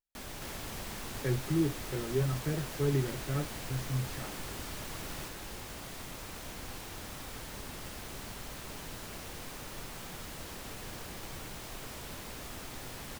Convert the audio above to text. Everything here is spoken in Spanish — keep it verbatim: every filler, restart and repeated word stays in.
El club que lo vio nacer fue Libertad de Sunchal.